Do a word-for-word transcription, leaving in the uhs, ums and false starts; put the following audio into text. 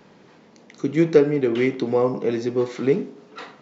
Could YOU Tell Me The Way to Mount Elizabeth LINK